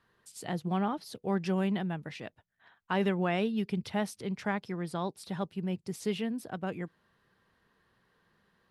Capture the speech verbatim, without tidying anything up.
as one-offs or join a membership. Either way, you can test and track your results to help you make decisions about your